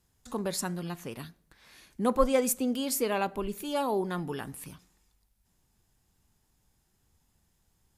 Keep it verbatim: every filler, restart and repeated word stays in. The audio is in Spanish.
conversando en la acera. No podía distinguir si era la policía o una ambulancia.